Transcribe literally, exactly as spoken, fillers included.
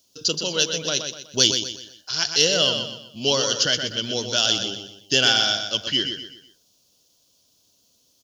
to the point where I think like, wait, I am more attractive and more valuable than I appear.